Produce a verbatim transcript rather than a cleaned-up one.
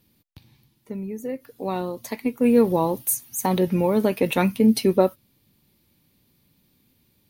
The music, while technically a waltz, sounded more like a drunken tuba.